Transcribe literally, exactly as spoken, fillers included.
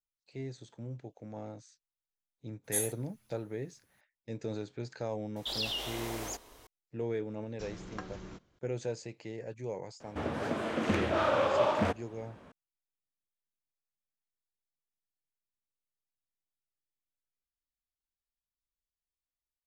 que eso es como un poco más interno, tal vez. Entonces, pues cada uno como que lo ve de una manera distinta. Pero, o sea, sé que ayuda bastante. Sé que el yoga,